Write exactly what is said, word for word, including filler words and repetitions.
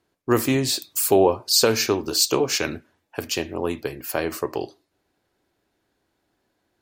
Reviews for "Social Distortion" have generally been favorable.